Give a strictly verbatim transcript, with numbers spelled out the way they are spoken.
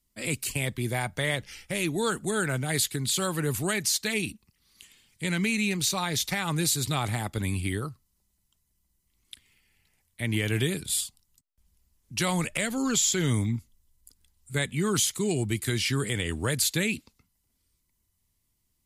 It can't be that bad. Hey, we're we're in a nice conservative red state. In a medium-sized town, this is not happening here. And yet it is. Don't ever assume that your school, because you're in a red state,